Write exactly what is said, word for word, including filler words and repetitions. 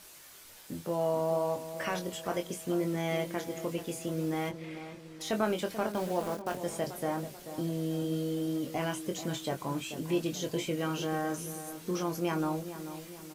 bo każdy przypadek jest inny, każdy człowiek jest inny. Trzeba mieć otwartą głowę, otwarte serce i elastyczność jakąś i wiedzieć, że to się wiąże z dużą zmianą.